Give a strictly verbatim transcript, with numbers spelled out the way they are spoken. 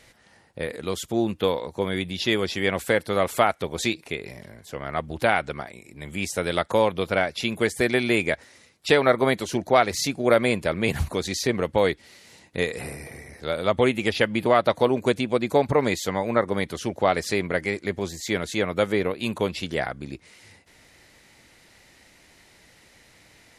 Eh, lo spunto, come vi dicevo, ci viene offerto dal fatto così che insomma è una boutade, ma in vista dell'accordo tra cinque Stelle e Lega c'è un argomento sul quale sicuramente, almeno così sembra, poi eh, la, la politica ci ha abituato a qualunque tipo di compromesso, ma un argomento sul quale sembra che le posizioni siano davvero inconciliabili.